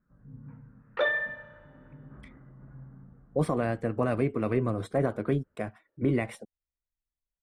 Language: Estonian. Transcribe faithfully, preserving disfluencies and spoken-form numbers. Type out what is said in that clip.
Osalejatel pole võib-olla võimalust näidata kõike, milleks nad